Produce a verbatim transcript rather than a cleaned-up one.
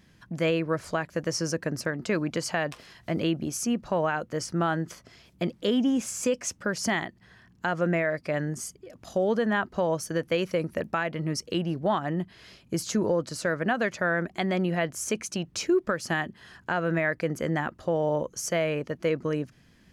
they reflect that this is a concern too. We just had an A B C poll out this month, and eighty-six percent of Americans polled in that poll said that they think that Biden, who's eighty-one, is too old to serve another term. And then you had sixty-two percent of Americans in that poll say that they believe